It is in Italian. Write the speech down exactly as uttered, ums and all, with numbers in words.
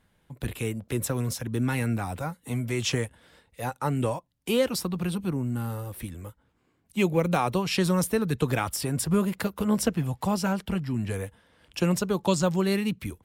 perché pensavo non sarebbe mai andata, e invece andò, e ero stato preso per un film. Io ho guardato, scesa una stella, ho detto grazie, non sapevo, che, non sapevo cosa altro aggiungere, cioè non sapevo cosa volere di più.